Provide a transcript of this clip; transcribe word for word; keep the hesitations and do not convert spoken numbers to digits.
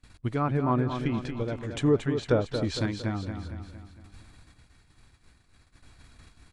We got him on his feet, but after two or three steps he sank down.